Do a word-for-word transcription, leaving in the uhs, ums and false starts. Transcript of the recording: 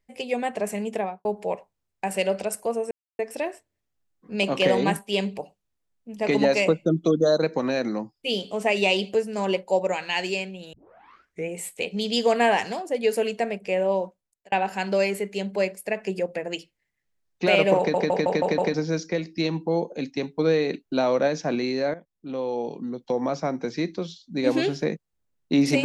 que yo me atrasé en mi trabajo por hacer otras cosas extras, me Ok. quedó más tiempo. O sea, Que como ya es que cuestión tuya de reponerlo. sí, o sea, y ahí pues no le cobro a nadie ni, este, ni digo nada, ¿no? O sea, yo solita me quedo trabajando ese tiempo extra que yo perdí. Claro, Pero, porque que, que, que, que, que ese es que el tiempo, el tiempo de la hora de salida lo, lo tomas antecitos, digamos ujú, ese, y sí,